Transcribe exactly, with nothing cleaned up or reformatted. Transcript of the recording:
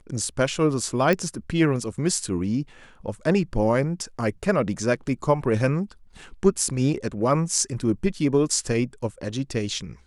especially the slightest appearance of mystery of any point I cannot exactly comprehend, puts me at once into a pitiable state of agitation.